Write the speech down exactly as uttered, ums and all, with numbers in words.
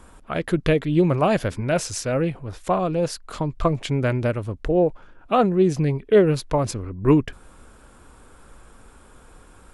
I could take a human life if necessary, with far less compunction than that of a poor, unreasoning, irresponsible brute.